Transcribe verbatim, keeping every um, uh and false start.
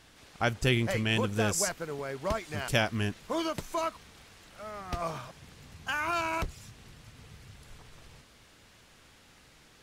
I've taken hey, command of this. Weapon away right now. Catmint. Who the fuck? Uh, ah!